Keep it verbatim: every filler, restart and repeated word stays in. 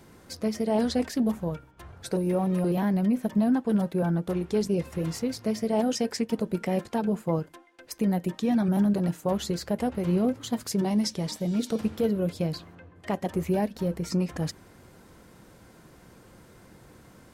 τέσσερα έως έξι μποφόρ. Στο Ιόνιο οι άνεμοι θα πνέουν από νοτιοανατολικές διευθύνσεις τέσσερα έως έξι και τοπικά επτά μποφόρ. Στην Αττική αναμένονται νεφώσεις κατά περιόδους αυξημένες και ασθενείς τοπικές βροχές. Κατά τη διάρκεια της νύχτας